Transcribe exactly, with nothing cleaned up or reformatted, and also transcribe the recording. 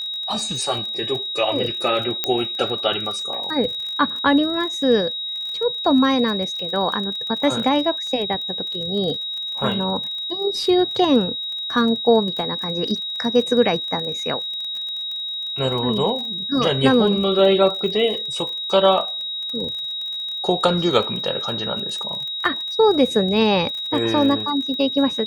アスさんってどっかアはい。メリカ旅行行ったことありますか？はい。あ、あります。ちょっと前なんですけど、あの、私はい。大学生だった時に、はい。あの、研修兼観光みたいな感じでいっかげつぐらい行ったんですよ。なるほど。なんそう、じゃあ日なので、本の大学でそっからそう交換留学みたいな感じなんですか？あ、そうですね。なんかそんなへえ。感じで行きました。